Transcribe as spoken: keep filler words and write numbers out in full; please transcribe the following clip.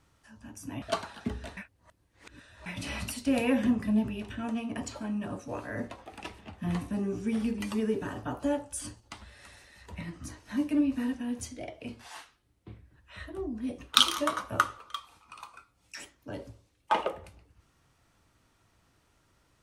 So that's nice. Right, today I'm gonna be pounding a ton of water. I've been really, really bad about that. And I'm not gonna be bad about it today. I had a lid. Where'd it go? Oh. Lid.